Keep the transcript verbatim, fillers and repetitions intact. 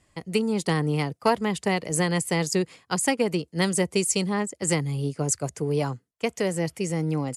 Dinnyés Dániel karmester, zeneszerző, a Szegedi Nemzeti Színház zenei igazgatója. kétezer-tizennyolc